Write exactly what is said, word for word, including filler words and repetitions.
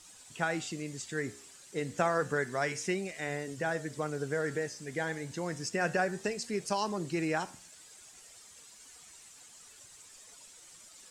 industry in thoroughbred racing, and David's one of the very best in the game, and he joins us now. David, thanks for your time on Giddy Up.